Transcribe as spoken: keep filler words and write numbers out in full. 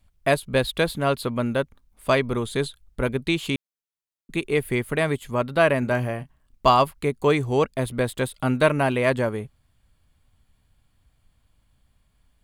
Asbestos ਨਾਲ ਸਬੰਧਤ fibrosis ਪ੍ਰਗਤੀਸ਼ੀਲ ਹੈ ਕਿਉਂਕਿ ਇਹ ਫੇਫੜਿਆਂ ਵਿੱਚ ਵੱਧਦਾ ਰਹਿੰਦਾ ਹੈ, ਭਾਵ ਕਿ ਕੋਈ ਹੋਰ ਐਸਬੈਸਟਸ ਅੰਦਰ ਨਾ ਲਿਆ ਜਾਵੇ।